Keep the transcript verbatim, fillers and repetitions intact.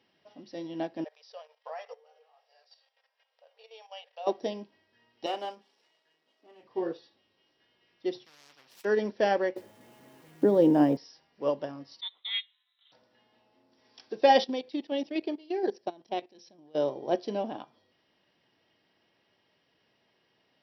I'm saying you're not going to be sewing bridal leather on this. But medium weight belting, denim, and of course, just skirting fabric. Really nice, well balanced. The Fashionmate two twenty-three can be yours. Contact us and we'll let you know how.